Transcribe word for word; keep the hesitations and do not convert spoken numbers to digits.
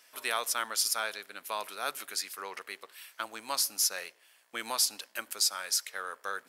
The Alzheimer's Society have been involved with advocacy for older people, and we mustn't say, we mustn't emphasise carer burden.